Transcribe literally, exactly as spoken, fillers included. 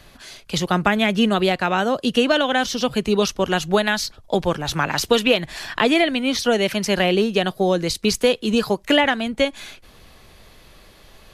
que su campaña allí no había acabado y que iba a lograr sus objetivos por las buenas o por las malas. Pues bien, ayer el ministro de Defensa israelí ya no jugó el despiste y dijo claramente